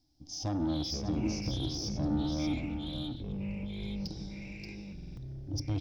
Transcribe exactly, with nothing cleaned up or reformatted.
Some nations, especially